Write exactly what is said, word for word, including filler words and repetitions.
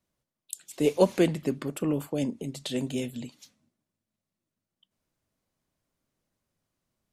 They opened the bottle of wine and drank heavily.